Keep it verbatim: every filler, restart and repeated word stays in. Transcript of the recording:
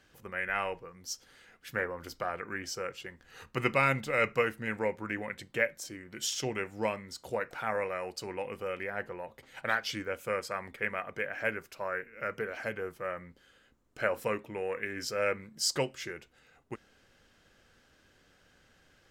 for the main albums, which maybe I'm just bad at researching. But the band uh, both me and Rob really wanted to get to that sort of runs quite parallel to a lot of early Agalloch, and actually their first album came out a bit ahead of ty- a bit ahead of um, Pale Folklore, is um, Sculptured.